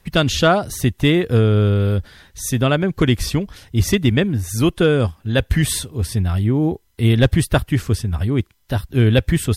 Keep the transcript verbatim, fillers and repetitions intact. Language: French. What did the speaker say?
Putain de chat, c'était, euh, c'est dans la même collection et c'est des mêmes auteurs. Lapuce au scénario et Lapuce Tartuffe au scénario et Tar- euh, Lapuce au